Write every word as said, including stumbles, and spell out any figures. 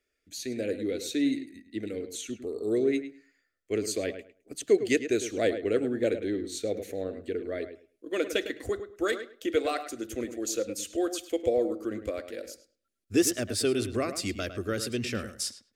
You've seen that at U S C, even though it's super early. But it's like, let's go get this right. Whatever we got to do is sell the farm and get it right. We're going to take a quick break. Keep it locked to the twenty-four seven Sports Football Recruiting Podcast. This episode is brought to you by Progressive Insurance.